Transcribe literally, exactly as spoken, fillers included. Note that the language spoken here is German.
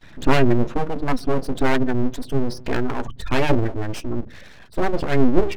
Toll, wenn du Fotos machst heutzutage, dann möchtest du das gerne auch teilen mit Menschen. Und so habe ich einen Wunsch